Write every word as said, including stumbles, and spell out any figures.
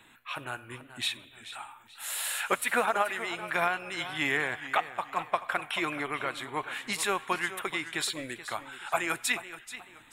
하나님이십니다. 어찌 그 하나님이 인간이기에 깜빡깜빡한 기억력을 가지고 잊어버릴 턱이 있겠습니까? 아니 어찌